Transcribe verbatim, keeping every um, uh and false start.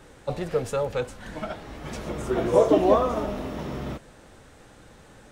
Rapide comme ça en fait. Ouais. Moi,